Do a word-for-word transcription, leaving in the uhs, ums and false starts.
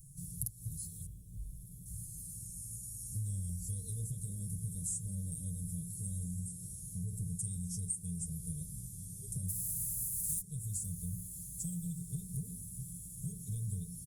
No, so it looks like it wanted to pick up smaller items like crumbs, brick of potato chips, things like that. Okay. Definitely something. So I'm going to... Wait, wait. Nope, it didn't get it.